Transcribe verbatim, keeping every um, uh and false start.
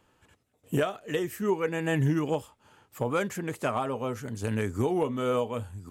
Ja, Leif Huren en Hurer verwünschen ich der alleröch en senne goe Möre,